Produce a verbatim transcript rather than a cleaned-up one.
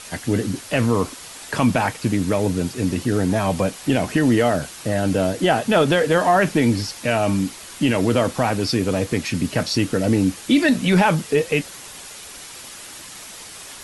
would it ever come back to be relevant in the here and now? But, you know, here we are. And uh, yeah, no, there there are things, um, you know, with our privacy that I think should be kept secret. I mean, even you have it. it